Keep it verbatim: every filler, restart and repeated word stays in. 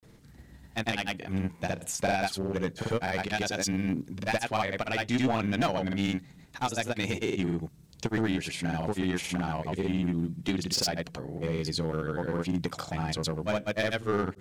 And I, I mean, that's that's what it took, I guess, and that's why. But I do want to know. I mean, how's that going to hit you three years from now, four years from now, if you do decide to part ways, or, or if you decline, or whatever